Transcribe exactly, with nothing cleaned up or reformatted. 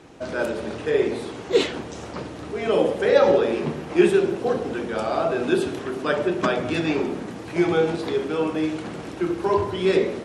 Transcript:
That is the case. Well, you know, family is important to God, and this is reflected by giving humans the ability to procreate.